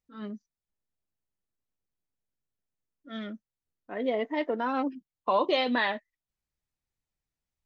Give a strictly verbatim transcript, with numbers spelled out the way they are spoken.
Ừ. Ừ. Bởi vậy thấy tụi nó khổ ghê mà.